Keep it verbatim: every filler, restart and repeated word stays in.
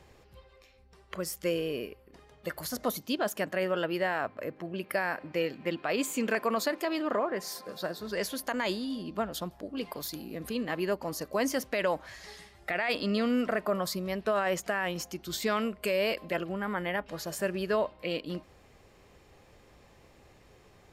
pues de, de cosas positivas que han traído a la vida eh, pública de, del país, sin reconocer que ha habido errores. O sea, esos, esos están ahí, y bueno, son públicos y, en fin, ha habido consecuencias, pero caray, y ni un reconocimiento a esta institución que de alguna manera pues ha servido eh,